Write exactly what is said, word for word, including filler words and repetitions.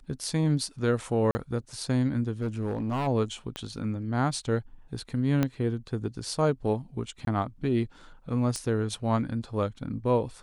It seems, therefore, that the same individual knowledge which is in the master is communicated to the disciple, which cannot be, unless there is one intellect in both.